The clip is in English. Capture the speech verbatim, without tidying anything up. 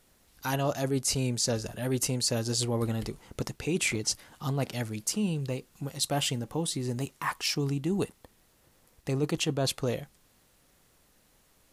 I know every team says that. Every team says this is what we're going to do. But the Patriots, unlike every team, they, especially in the postseason, they actually do it. They look at your best player.